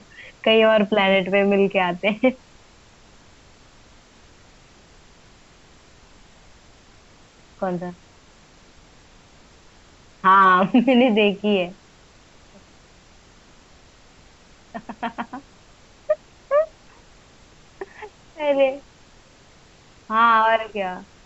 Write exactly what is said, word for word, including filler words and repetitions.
कई और प्लेनेट पे मिल के आते हैं। कौन सा? हाँ मैंने देखी है। अरे हाँ और क्या।